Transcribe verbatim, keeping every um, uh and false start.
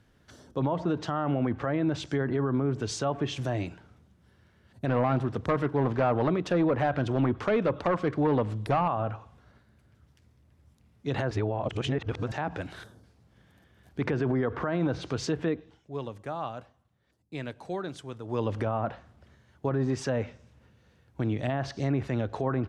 But most of the time when we pray in the Spirit, it removes the selfish vein and aligns with the perfect will of God. Well, let me tell you what happens. When we pray the perfect will of God, it has the walls. What happen? Because if we are praying the specific will of God in accordance with the will of God, what does he say? When you ask anything according